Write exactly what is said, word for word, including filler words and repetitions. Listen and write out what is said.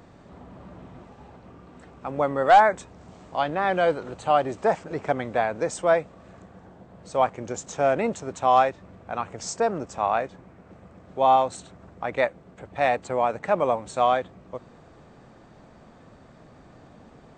And when we're out, I now know that the tide is definitely coming down this way, so I can just turn into the tide and I can stem the tide whilst I get prepared to either come alongside